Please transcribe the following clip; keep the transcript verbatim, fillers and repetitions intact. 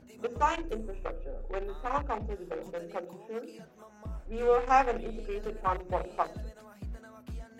But fine infrastructure, when town consolidation comes through, we will have an integrated transport hub.